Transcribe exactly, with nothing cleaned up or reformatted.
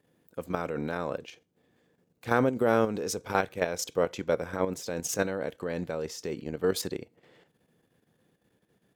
of modern knowledge. Common Ground is a podcast brought to you by the Hauenstein Center at Grand Valley State University.